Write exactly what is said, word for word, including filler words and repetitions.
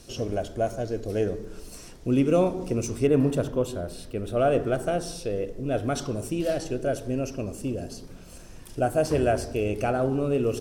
sobre las plazas de Toledo. Un libro que nos sugiere muchas cosas, que nos habla de plazas, eh, unas más conocidas y otras menos conocidas. Plazas en las que cada uno de los